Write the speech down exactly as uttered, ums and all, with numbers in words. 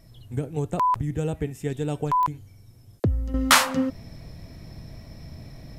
Nggak ngotak, udahlah pensi aja lah aku anjing.